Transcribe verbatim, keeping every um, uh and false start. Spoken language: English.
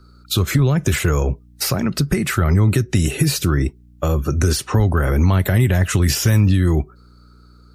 So if you like the show, sign up to Patreon. You'll get the history of this program. And Mike, I need to actually send you